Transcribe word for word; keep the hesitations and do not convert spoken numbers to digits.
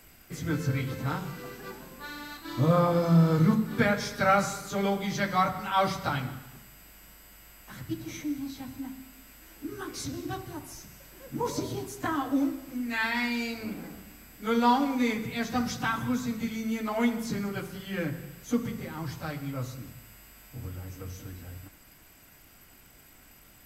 Richter. Oh, Rupertstraße, Zoologischer Garten, Ausstein. Ach, bitteschön, Herr Schaffner. Maximilianplatz. Muss ich jetzt da unten? Nein, nur lang nicht. Erst am Stachus in die Linie neunzehn oder vier. So bitte aussteigen lassen. Oh, leid, los,